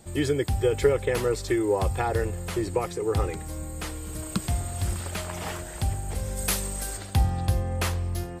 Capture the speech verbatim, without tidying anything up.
using the, the trail cameras to uh, pattern these bucks that we're hunting.